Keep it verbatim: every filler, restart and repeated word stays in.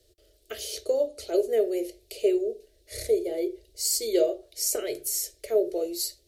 Allgo, Clawdd Newydd, Cyw, Chaeau, Suo, Saets, Cowbois.